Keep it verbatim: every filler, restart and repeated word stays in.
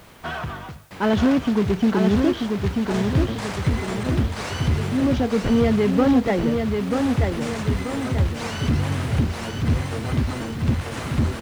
A las nueve y cincuenta y cinco minutos, fuimos a compañía de Bonnie Tyler.